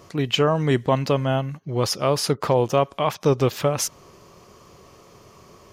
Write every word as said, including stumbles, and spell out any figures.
Jeremy Bonderman was also called up after the first.